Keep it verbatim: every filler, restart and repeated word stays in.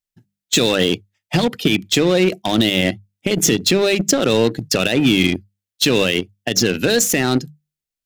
Joy. Help keep Joy on air. Head to joy dot org dot a u. Joy, a diverse sound